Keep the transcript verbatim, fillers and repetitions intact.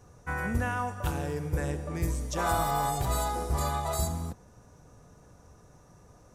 Now I met Miss Jones.